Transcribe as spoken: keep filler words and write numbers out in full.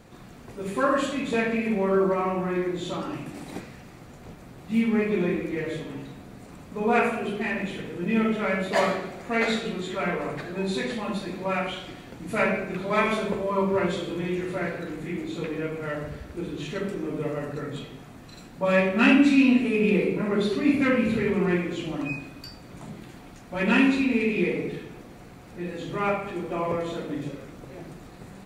The first executive order Ronald Reagan signed deregulated gasoline. The left was panic-stricken. The New York Times thought prices would skyrocket. Within six months, they collapsed. In fact, the collapse of oil prices, a major factor in defeating the Soviet Empire, because it stripped them of their hard currency. By nineteen eighty-eight, remember it's three thirty-three when Reagan sworn. By nineteen eighty-eight, it has dropped to one dollar seventy-seven.